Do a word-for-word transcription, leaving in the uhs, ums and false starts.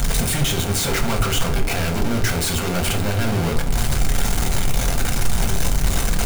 some features with such microscopic care that no traces were left of their handiwork.